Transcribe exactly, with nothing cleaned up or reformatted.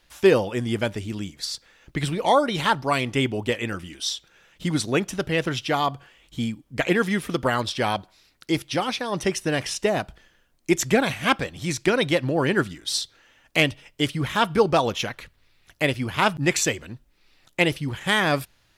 fill in the event that he leaves. Because we already had Brian Daboll get interviews. He was linked to the Panthers job. He got interviewed for the Browns job. If Josh Allen takes the next step, it's going to happen. He's going to get more interviews. And if you have Bill Belichick, and if you have Nick Saban, and if you have